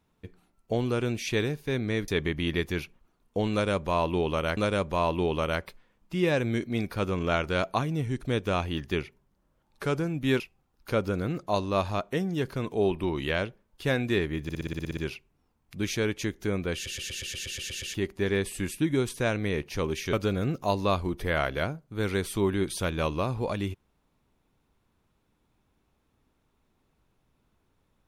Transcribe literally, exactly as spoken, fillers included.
onların şeref ve mev sebebiyledir. Onlara bağlı olarak, onlara bağlı olarak diğer mümin kadınlar da aynı hükme dahildir. Kadın bir, kadının Allah'a en yakın olduğu yer kendi evidir. Dışarı çıktığında erkeklere süslü göstermeye çalışır. Kadının Allahu Teala ve Resulü sallallahu aleyhi